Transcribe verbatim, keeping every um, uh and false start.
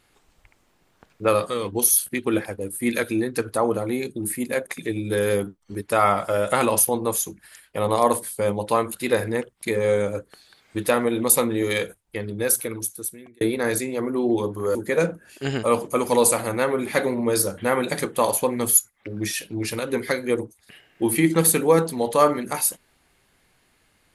لا لا، آه، بص، في كل حاجة. في الأكل اللي أنت متعود عليه، وفي الأكل اللي بتاع آه، أهل أسوان نفسه. يعني أنا أعرف مطاعم كتيرة هناك آه، بتعمل مثلا، يعني الناس كانوا مستثمرين جايين عايزين يعملوا ب- كده. مهم. قالوا قالوا خلاص احنا هنعمل حاجة مميزة، نعمل الأكل بتاع أسوان نفسه، ومش مش هنقدم حاجة غيره. وفي في نفس الوقت مطاعم من أحسن